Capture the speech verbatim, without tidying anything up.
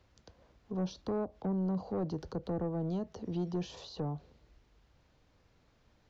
Во что он находит, которого нет, видишь всё.